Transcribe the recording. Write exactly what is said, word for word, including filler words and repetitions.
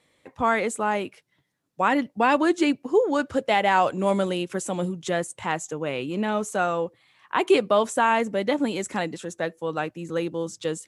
part is like, why did why would you who would put that out normally for someone who just passed away, you know? So I get both sides, but it definitely is kind of disrespectful. Like these labels just